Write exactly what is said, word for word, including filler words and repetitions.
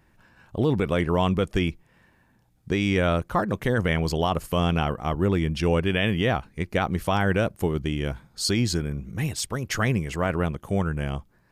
a little bit later on. But the the uh, Cardinal Caravan was a lot of fun. I, I really enjoyed it, and yeah, it got me fired up for the uh, season. And man, spring training is right around the corner now.